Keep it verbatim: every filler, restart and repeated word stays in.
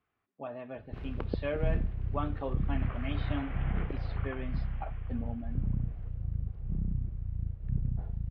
Whatever the thing observed, one can find a connection with its experience at the moment.